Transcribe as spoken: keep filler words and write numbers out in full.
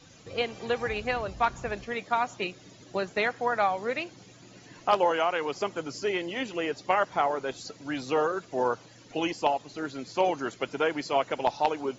in Liberty Hill, and Fox seven Trudy Koski was there for it all. Rudy? Hi, Loriata. It was something to see, and usually it's firepower that's reserved for police officers and soldiers, but today we saw a couple of Hollywood